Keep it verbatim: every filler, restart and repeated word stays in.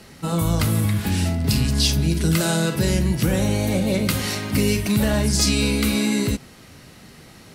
Teach me to love and recognize you.